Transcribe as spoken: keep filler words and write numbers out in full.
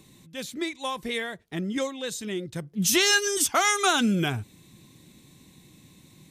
This Meatloaf here, and you're listening to Jins Herman.